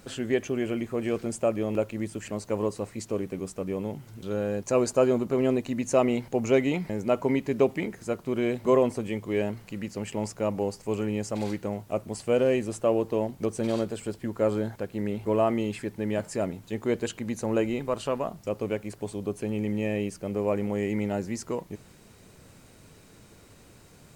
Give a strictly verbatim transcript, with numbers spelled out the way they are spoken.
Pierwszy wieczór, jeżeli chodzi o ten stadion dla kibiców Śląska Wrocław w historii tego stadionu, że cały stadion wypełniony kibicami po brzegi, znakomity doping, za który gorąco dziękuję kibicom Śląska, bo stworzyli niesamowitą atmosferę i zostało to docenione też przez piłkarzy takimi golami i świetnymi akcjami. Dziękuję też kibicom Legii Warszawa za to, w jaki sposób docenili mnie i skandowali moje imię i nazwisko.